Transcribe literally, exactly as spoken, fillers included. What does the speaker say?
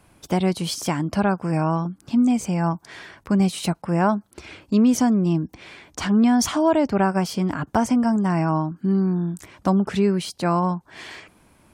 기다려주시지 않더라고요. 힘내세요. 보내주셨고요. 이미선님, 작년 사월에 돌아가신 아빠 생각나요. 음, 너무 그리우시죠?